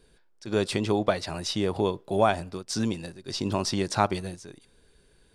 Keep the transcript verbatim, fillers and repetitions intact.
这个全球五百强的企业或国外很多知名的这个新创企业差别在这里。